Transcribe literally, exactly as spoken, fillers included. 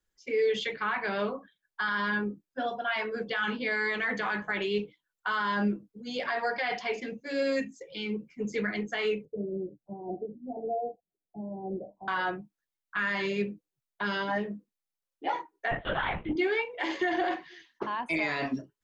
to Chicago, um, Philip and I moved down here, and our dog Freddie. Um, we I work at Tyson Foods in consumer insights and um, and um, I uh, yeah, that's what I've been doing. Awesome. And